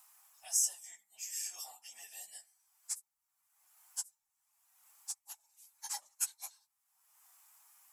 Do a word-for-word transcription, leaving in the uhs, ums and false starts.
À sa vue, du feu remplit mes veines.